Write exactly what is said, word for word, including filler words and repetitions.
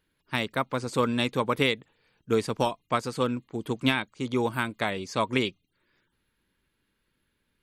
ให้กับประชาชนในทั่วประเทศโดยเฉพาะประชาชนผู้ทุกข์ยากที่อยู่ห่างไกลซอกหลีก